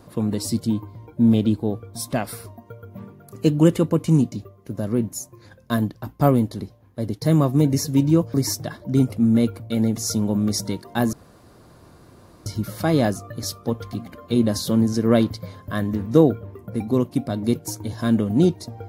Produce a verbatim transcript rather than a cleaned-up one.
from the city medical staff. A great opportunity to the Reds, and apparently by the time I've made this video, Lister didn't make any single mistake as he fires a spot kick to Ederson's right, and though the goalkeeper gets a hand on it,